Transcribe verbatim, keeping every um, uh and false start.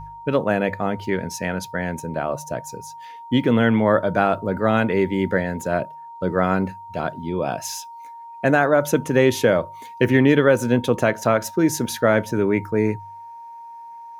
Mid-Atlantic, OnCue, and Sanus brands in Dallas, Texas. You can learn more about Legrand A V brands at legrand dot U S. And that wraps up today's show. If you're new to Residential Tech Talks, please subscribe to the weekly